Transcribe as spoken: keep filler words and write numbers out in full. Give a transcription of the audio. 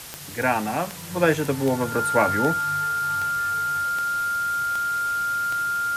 grana. Bodajże to było we Wrocławiu.